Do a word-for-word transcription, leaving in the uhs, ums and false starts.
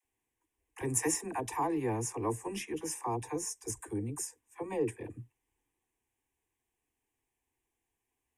Prinzessin Athalia soll auf Wunsch ihres Vaters, des Königs, vermählt werden.